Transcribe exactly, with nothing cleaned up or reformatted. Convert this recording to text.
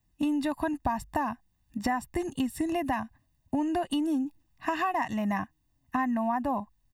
ᱤᱧ ᱡᱚᱠᱷᱚᱱ ᱯᱟᱥᱛᱟ ᱡᱟᱹᱥᱛᱤᱧ ᱤᱥᱤᱱ ᱞᱮᱫᱟ ᱩᱱᱫᱚ ᱤᱧᱤᱧ ᱦᱟᱦᱟᱲᱟᱜ ᱞᱮᱱᱟ ᱟᱨ ᱱᱚᱶᱟ ᱫᱚ